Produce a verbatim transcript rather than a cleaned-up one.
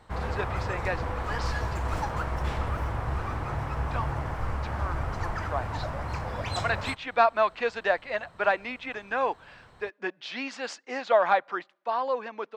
Zip, he's saying, guys, listen to me. Don't turn from Christ. I'm going to teach you about Melchizedek, and but I need you to know that, that Jesus is our high priest. Follow him with the